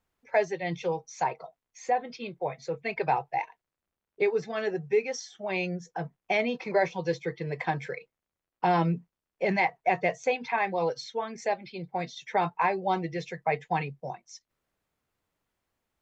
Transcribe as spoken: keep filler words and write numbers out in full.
presidential cycle, seventeen points. So think about that. It was one of the biggest swings of any congressional district in the country. Um, and that at that same time, while it swung seventeen points to Trump, I won the district by twenty points.